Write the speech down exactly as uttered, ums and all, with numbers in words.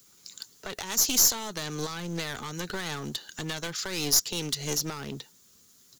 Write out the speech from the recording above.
But as he saw them lying there on the ground, another phrase came to his mind.